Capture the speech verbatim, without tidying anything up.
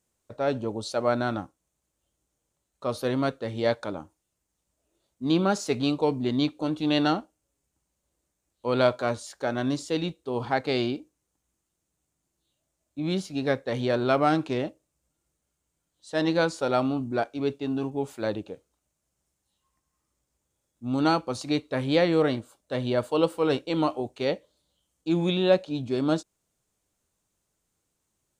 ka taa jogo sabanan na ka sɔrɔ i ma tahiya kalan. N'i ma segin kɔ bilen n'i continuena o la ka ka na ni seli tɔ hakɛ ye, i b'i sigi ka tahiya laban kɛ sani ka salamu bila. I bɛ tenduruko fila de kɛ. Munna? Parce que tahiya yɔrɔ in tahiya fɔlɔ fɔlɔ in e ma o kɛ, i wulila k'i jɔ, i ma